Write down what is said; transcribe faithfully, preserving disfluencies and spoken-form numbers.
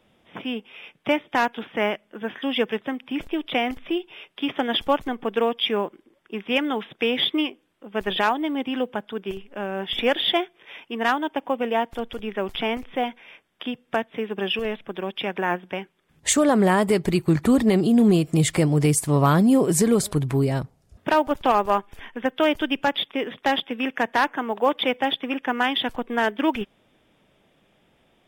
Si. Te statuse zaslužijo predvsem tisti učenci, ki so na športnem področju izjemno uspešni, v državnem merilu pa tudi uh, širše, in ravno tako velja to tudi za učence, ki pa se izobražujejo z področja glasbe. Šola mlade pri kulturnem in umetniškem udejstvovanju zelo spodbuja. Prav gotovo. Zato je tudi pač ta številka taka, mogoče je ta številka manjša kot na drugih